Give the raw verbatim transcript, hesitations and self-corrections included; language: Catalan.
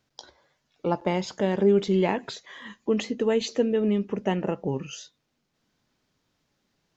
La pesca a rius i llacs constitueix també un important recurs.